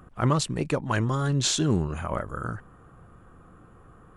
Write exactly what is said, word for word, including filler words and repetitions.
I must make up my mind soon, however.